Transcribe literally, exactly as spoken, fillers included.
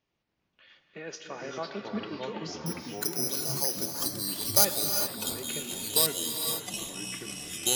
Er ist Er ist verheiratet mit Ute verheiratet und hat mit neun Ute, geborener Hauke. Die beiden haben drei Kinder. die beiden haben drei Kinder.